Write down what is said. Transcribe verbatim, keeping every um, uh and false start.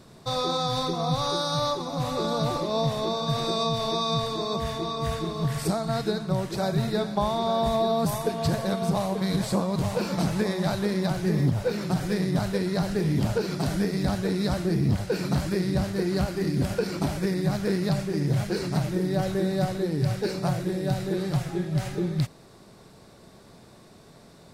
سند نوکری ماست که امضا می شد علی علی علی علی علی علی علی علی علی علی علی علی علی علی علی علی علی علی علی